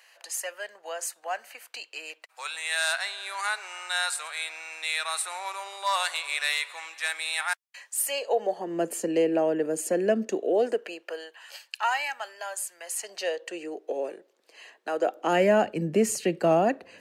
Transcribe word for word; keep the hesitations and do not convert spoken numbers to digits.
chapter seven, verse one fifty-eight. قُلْ يَا أَيُّهَا النَّاسُ إِنِّي رَسُولُ اللَّهِ إِلَيْكُمْ جَمِيعًا. Say, O Muhammad sallallahu alaihi wasallam, to all the people, I am Allah's messenger to you all. Now the ayah in this regard